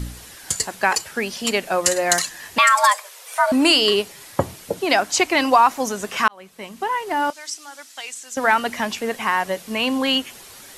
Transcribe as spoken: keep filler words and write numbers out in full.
I've got preheated over there. Now look, for me, you know, chicken and waffles is a Cali thing, but I know there's some other places around the country that have it, namely